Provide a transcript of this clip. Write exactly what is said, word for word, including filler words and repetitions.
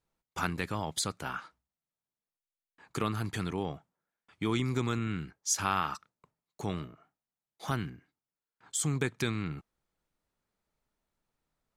반대가 없었다. 그런 한편으로 요임금은 사악, 공, 환, 숭백 등